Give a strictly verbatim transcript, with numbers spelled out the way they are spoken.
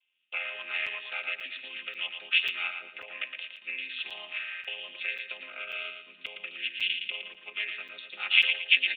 Sa takej službe na poštenáku promet myslo, celom cestom dobili dobrú povezanosť našho, čiže